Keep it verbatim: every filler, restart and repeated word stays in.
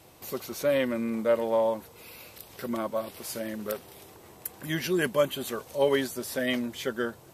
This looks the same, and that'll all come out about the same, but usually the bunches are always the same sugar.